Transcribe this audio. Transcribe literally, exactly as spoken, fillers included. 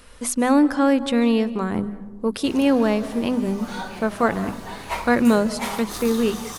This melancholy journey of mine will keep me away from England for a fortnight, or at most for three weeks.